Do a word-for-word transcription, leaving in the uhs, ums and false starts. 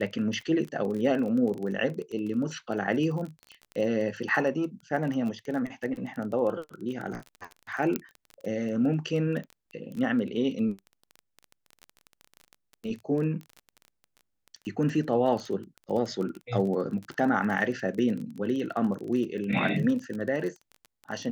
لكن مشكلة أولياء الأمور والعبء اللي مثقل عليهم آه، في الحالة دي فعلا هي مشكلة محتاج إن احنا ندور ليها على حل. آه، ممكن آه، نعمل إيه؟ إن يكون يكون في تواصل تواصل أو مجتمع معرفة بين ولي الأمر والمعلمين في المدارس، عشان